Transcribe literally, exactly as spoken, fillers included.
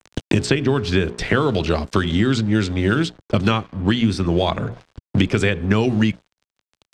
And Saint George did a terrible job for years and years and years of not reusing the water because they had no re